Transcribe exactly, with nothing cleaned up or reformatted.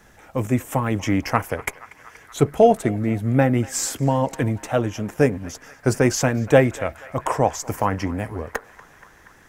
of the five G traffic, supporting these many smart and intelligent things as they send data across the five G network.